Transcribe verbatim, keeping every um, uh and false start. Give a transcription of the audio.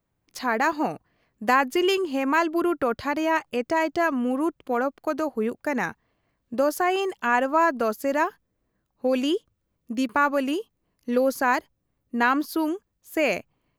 ᱪᱷᱟᱰᱟ ᱦᱚᱸ, ᱫᱟᱨᱡᱤᱞᱤᱝ ᱦᱮᱢᱟᱞ ᱵᱩᱨᱩ ᱴᱚᱴᱷᱟ ᱨᱮᱭᱟᱜ ᱮᱴᱟᱜ ᱮᱴᱟᱜ ᱢᱩᱲᱩᱫ ᱯᱚᱨᱚᱵᱽ ᱠᱚᱫᱚ ᱦᱩᱭᱩᱜ ᱠᱟᱱᱟ ᱫᱚᱥᱟᱭᱤᱱ ᱟᱨᱵᱟᱝ ᱫᱚᱥᱮᱨᱟ, ᱦᱳᱞᱤ, ᱫᱤᱯᱟᱵᱚᱞᱤ, ᱞᱳᱥᱟᱨ, ᱱᱟᱢᱥᱩᱝ ᱥᱮ